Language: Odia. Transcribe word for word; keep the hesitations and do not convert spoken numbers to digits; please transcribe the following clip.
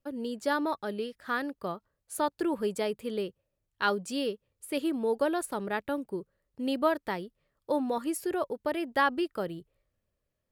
ନିଜାମ ଅଲି ଖାନ୍‌ଙ୍କ ଶତ୍ରୁ ହୋଇଯାଇଥିଲେ, ଆଉ ଯିଏ ସେହି ମୋଗଲ ସମ୍ରାଟଙ୍କୁ ନିବର୍ତ୍ତାଇ ଓ ମହୀଶୂର ଉପରେ ଦାବି କରି